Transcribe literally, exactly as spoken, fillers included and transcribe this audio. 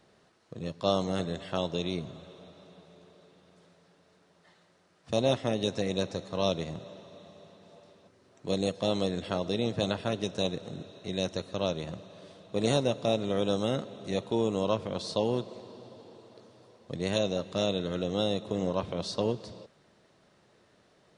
والإقامة للحاضرين، فلا حاجة إلى تكرارها، والإقامة للحاضرين فلا حاجة إلى تكرارها. ولهذا قال العلماء يكون رفع الصوت ولهذا قال العلماء يكون رفع الصوت